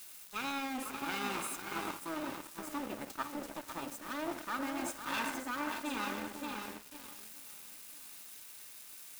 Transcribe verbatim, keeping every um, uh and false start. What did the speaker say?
Yes, yes, cried the fool, fulfilling the talking to the place. I'm coming as fast as I can.